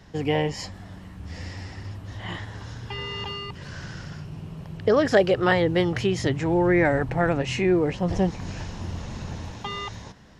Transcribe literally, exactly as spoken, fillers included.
Guys, it looks like it might have been a piece of jewelry or part of a shoe or something.